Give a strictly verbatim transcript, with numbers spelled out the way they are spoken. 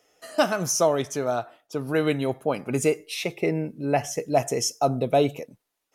I'm sorry to uh, to ruin your point, but is it chicken lettuce under bacon?